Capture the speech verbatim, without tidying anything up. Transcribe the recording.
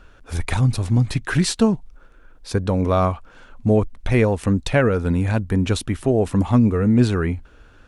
"The Count of Monte Cristo?" said Danglars, more pale from terror than he had been just before from hunger and misery.